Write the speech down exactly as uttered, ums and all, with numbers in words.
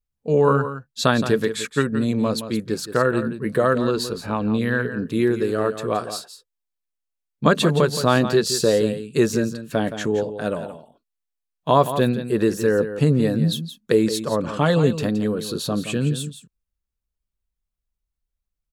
or scientific scrutiny must be discarded regardless of how near and dear they are to us. Much of what scientists say isn't factual at all. Often it is their opinions based on highly tenuous assumptions